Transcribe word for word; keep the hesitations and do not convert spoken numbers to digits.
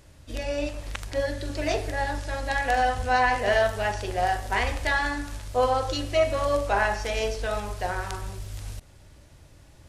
Que toutes les fleurs sont dans leur valeur, voici le printemps, oh qui fait beau passer son temps.